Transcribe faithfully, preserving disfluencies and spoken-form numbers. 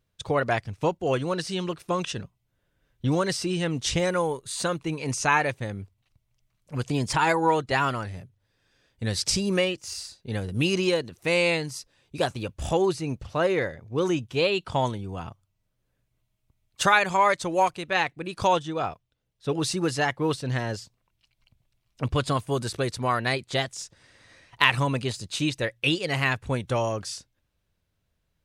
quarterback in football. You want to see him look functional. You want to see him channel something inside of him with the entire world down on him. You know, his teammates, you know, the media, the fans. You got the opposing player, Willie Gay, calling you out. Tried hard to walk it back, but he called you out. So we'll see what Zach Wilson has and puts on full display tomorrow night. Jets at home against the Chiefs. They're eight and a half point dogs.